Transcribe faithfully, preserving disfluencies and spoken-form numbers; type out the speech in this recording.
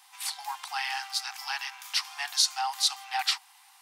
floor plans that let in tremendous amounts of natural